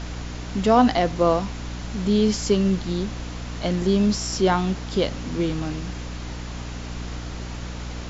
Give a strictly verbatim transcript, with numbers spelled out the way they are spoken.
John Eber, Lee Seng Gee, and Lim Siang Keat Raymond.